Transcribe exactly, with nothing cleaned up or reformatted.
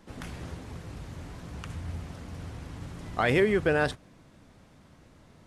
I hear you've been asking